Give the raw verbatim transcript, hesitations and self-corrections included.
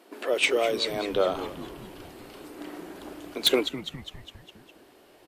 Pressurize and uh, it's going to